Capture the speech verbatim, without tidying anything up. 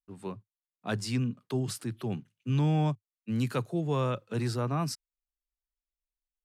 в один толстый том. Но никакого резонанса